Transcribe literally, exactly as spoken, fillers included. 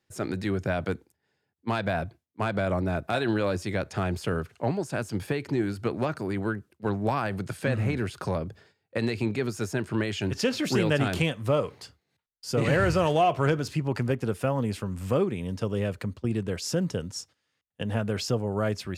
something to do with that, but my bad. My bad on that. I didn't realize he got time served. Almost had some fake news, but luckily we're we're live with the Fed mm-hmm. Haters Club, and they can give us this information. It's interesting that time. He can't vote. So yeah. Arizona law prohibits people convicted of felonies from voting until they have completed their sentence and had their civil rights re